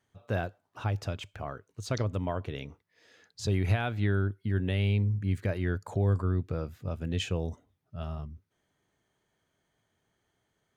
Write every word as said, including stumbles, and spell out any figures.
that high touch part. Let's talk about the marketing. So you have your your name, you've got your core group of of initial um,